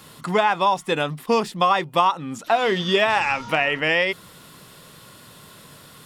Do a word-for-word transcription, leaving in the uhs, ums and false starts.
Grab Austin and push my buttons. Oh yeah, baby.